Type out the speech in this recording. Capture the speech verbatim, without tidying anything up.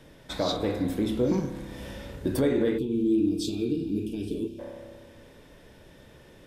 Gaat richting het vriespunt. De tweede week kom je weer naar het zuiden en dan krijg je ook